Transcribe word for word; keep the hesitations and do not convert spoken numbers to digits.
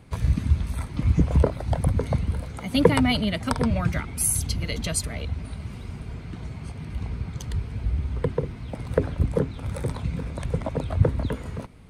I think I might need a couple more drops to get it just right.